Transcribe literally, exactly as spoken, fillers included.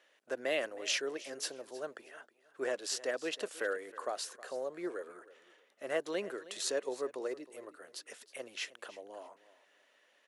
The man was Shirley Ensign of Olympia, who had established a ferry across the Columbia River and had lingered to set over belated immigrants if any should come along.